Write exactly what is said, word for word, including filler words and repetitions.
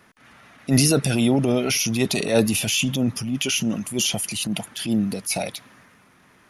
In dieser Periode studierte er die verschiedenen politischen und wirtschaftlichen Doktrinen der Zeit.